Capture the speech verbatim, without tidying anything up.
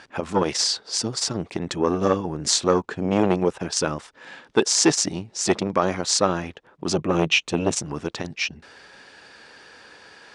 her voice so sunk into a low and slow communing with herself that Sissy, sitting by her side, was obliged to listen with attention.